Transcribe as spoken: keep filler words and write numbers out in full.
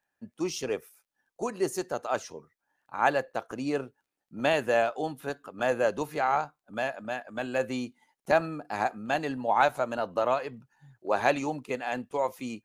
تشرف كل ستة أشهر على التقرير ماذا أنفق، ماذا دفع، ما, ما, ما الذي تم، من المعافى من الضرائب، وهل يمكن أن تعفي